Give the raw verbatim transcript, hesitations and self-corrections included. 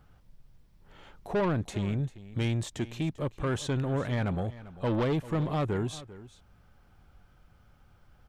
Quarantine means to keep a person or animal away from others